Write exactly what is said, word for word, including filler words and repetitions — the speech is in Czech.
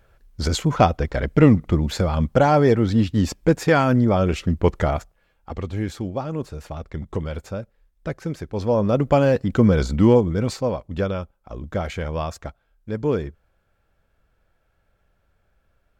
Ze sluchátek a reproduktorů se vám právě rozjíždí speciální vánoční podcast. A protože jsou Vánoce svátkem komerce, tak jsem si pozval nadupané e-commerce duo Miroslava Uďana a Lukáše Havláska. Neboli